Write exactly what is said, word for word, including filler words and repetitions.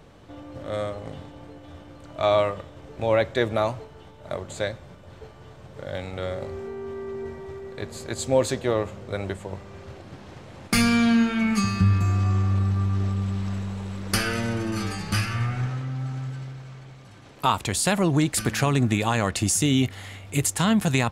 uh, are more active now, I would say, and uh, it's it's more secure than before. After several weeks patrolling the I R T C, it's time for the